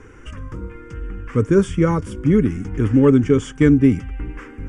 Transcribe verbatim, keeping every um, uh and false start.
But this yacht's beauty is more than just skin deep.